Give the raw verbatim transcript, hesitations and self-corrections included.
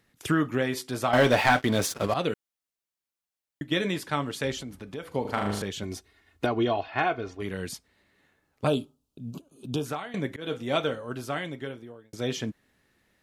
through grace, desire the happiness of others. You get in these conversations, the difficult conversations that we all have as leaders, like d- desiring the good of the other or desiring the good of the organization